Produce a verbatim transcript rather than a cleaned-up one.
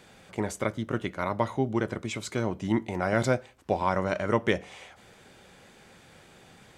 Taky nestratí proti Karabachu bude Trpišovského tým i na jaře v pohárové Evropě.